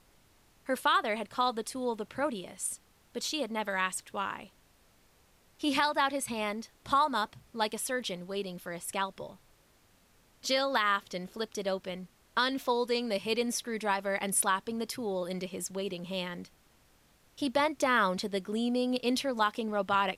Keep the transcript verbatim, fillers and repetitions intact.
Her father had called the tool the Proteus, but she had never asked why. He held out his hand, palm up, like a surgeon waiting for a scalpel. Jill laughed and flipped it open, unfolding the hidden screwdriver and slapping the tool into his waiting hand. He bent down to the gleaming, interlocking robotic